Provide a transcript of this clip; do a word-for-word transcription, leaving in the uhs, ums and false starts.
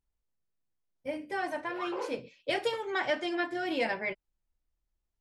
Então, exatamente. Eu tenho uma, eu tenho uma teoria, na verdade.